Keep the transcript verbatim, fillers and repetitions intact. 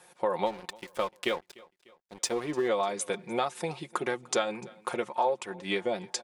For a moment he felt guilt, until he realized that nothing he could have done could have altered the event.